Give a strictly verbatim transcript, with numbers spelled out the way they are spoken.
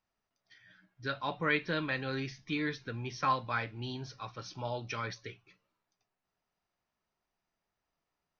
The operator manually steers the missile by means of a small joystick.